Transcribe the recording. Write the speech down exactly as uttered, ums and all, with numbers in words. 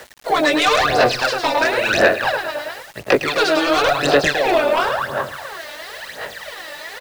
Kuitenkin on tässä sellainen, että kyllä tässä on hyvä, että se